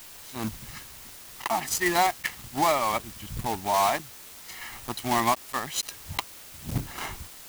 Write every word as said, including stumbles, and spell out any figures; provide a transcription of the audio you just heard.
Some, oh, see that? Whoa, that was just pulled wide. Let's warm up first.